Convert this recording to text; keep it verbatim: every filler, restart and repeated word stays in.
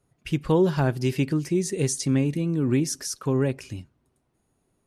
People have difficulties estimating risks correctly.